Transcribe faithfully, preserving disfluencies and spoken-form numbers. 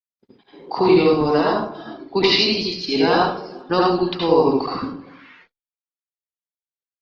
kuyobora, gushyigikira no gutorwa